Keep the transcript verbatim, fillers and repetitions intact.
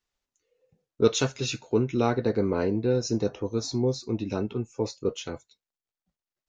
Wirtschaftliche Grundlage der Gemeinde sind der Tourismus und die Land- und Forstwirtschaft.